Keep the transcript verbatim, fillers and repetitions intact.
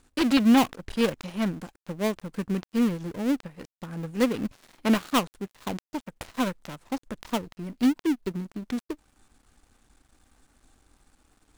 It did not appear to him that Sir Walter could materially alter his style of living in a house which had such a character of hospitality and ancient dignity to